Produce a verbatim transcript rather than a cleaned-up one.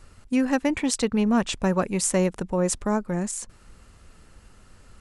You have interested me much by what you say of the boy's progress.